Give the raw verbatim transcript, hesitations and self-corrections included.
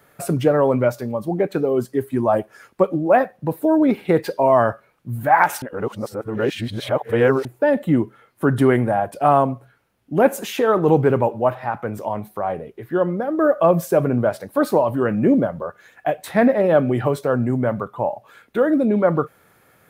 some general investing ones. We'll get to those if you like. But let before we hit our vast, thank you for doing that. Um, let's share a little bit about what happens on Friday. If you're a member of Seven Investing, first of all, if you're a new member, at ten A M we host our new member call. During the new member